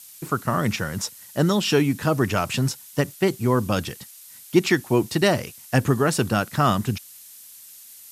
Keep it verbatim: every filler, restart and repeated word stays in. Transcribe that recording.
for car insurance, and they'll show you coverage options that fit your budget. Get your quote today at Progressive dot com to